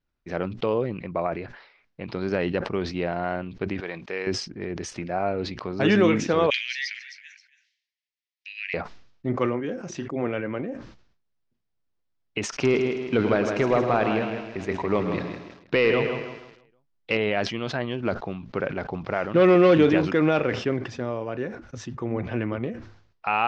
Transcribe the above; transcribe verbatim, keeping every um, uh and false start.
centralizaron todo en, en Bavaria. Entonces ahí ya producían pues diferentes eh, destilados y cosas Hay un lugar que así, se llama sobre todo. en Colombia, así como en Alemania. Es que lo que pasa es que Bavaria es de Colombia, pero eh, hace unos años la, compra- la compraron No, no, no, y yo ya digo su- que era una región que se llama Bavaria, así como en Alemania.